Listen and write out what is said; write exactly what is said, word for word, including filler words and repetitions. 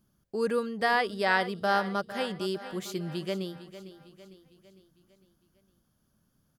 ꯎꯔꯨꯝꯗ ꯌꯥꯔꯤꯕ ꯃꯈꯩꯗꯤ ꯄꯨꯁꯤꯟꯕꯤꯒꯅꯤ꯫